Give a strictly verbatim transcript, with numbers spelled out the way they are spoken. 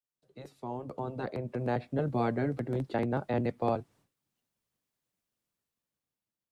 It is found on the international border between China and Nepal.